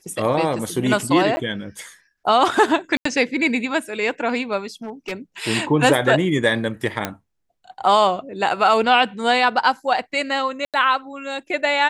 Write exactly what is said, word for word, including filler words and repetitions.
في س- في اه، في سننا مسؤولية كبيرة الصغير. كانت. اه. كنا شايفين ان دي مسؤوليات رهيبة مش ممكن. ونكون بس زعلانين إذا عندنا امتحان. اه لا بقى، ونقعد نضيع بقى في وقتنا ونلعب وكده